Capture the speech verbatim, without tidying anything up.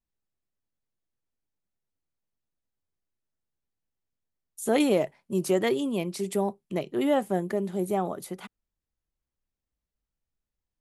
所以你觉得一年之中哪个月份更推荐我去泰